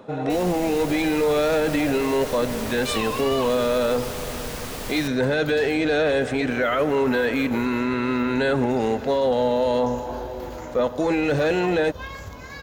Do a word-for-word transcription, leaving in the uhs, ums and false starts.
ربه بالواد المقدس طوى اذهب إلى فرعون إنه طغى فقل هل لك